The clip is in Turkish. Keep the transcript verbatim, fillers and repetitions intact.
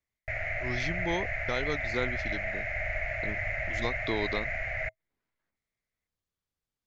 Yojimbo galiba güzel bir filmdi. Hani Uzak Doğu'dan.